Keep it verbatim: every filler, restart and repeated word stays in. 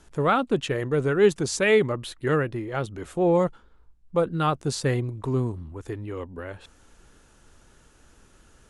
Throughout the chamber there is the same obscurity as before, but not the same gloom within your breast.